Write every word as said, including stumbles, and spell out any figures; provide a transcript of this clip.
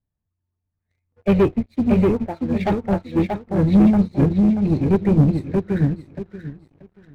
Elle est utilisée par le charpentier, l'ébéniste,